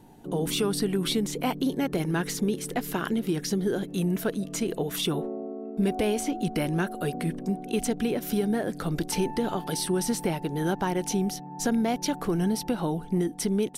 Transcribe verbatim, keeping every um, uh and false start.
Offshore Solutions er en af Danmarks mest erfarne virksomheder inden for I T offshore. Med base i Danmark og Egypten etablerer firmaet kompetente og ressourcestærke medarbejderteams, som matcher kundernes behov ned til mindste